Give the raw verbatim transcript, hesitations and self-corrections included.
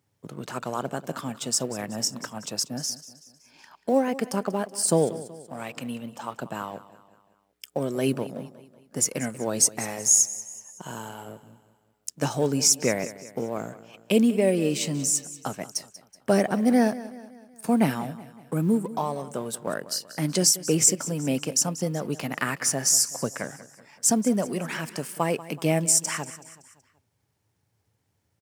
we talk a lot about the conscious awareness and consciousness. Or I could talk about soul, or I can even talk about or label this inner voice as uh, the Holy Spirit, or any variations of it. But I'm gonna, for now, remove all of those words and just basically make it something that we can access quicker, something that we don't have to fight against, have